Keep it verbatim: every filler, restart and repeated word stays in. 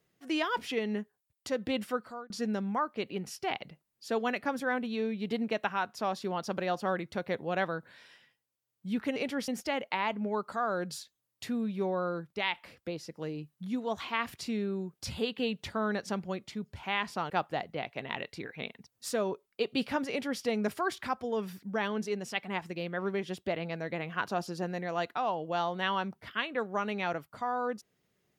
the option to bid for cards in the market instead. So when it comes around to you, you didn't get the hot sauce you want, somebody else already took it, whatever. You can instead add more cards to your deck, basically. You will have to take a turn at some point to pass on up that deck and add it to your hand. So it becomes interesting. The first couple of rounds in the second half of the game, everybody's just bidding and they're getting hot sauces. And then you're like, oh, well, now I'm kind of running out of cards.